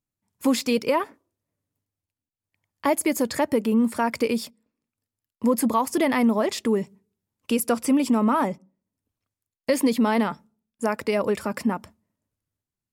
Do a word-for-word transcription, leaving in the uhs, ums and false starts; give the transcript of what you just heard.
»Wo steht er?« Als wir zur Treppe gingen, fragte ich, »Wozu brauchst du denn einen Rollstuhl? Gehst doch ziemlich normal.« »Ist nicht meiner«, sagte er ultra knapp.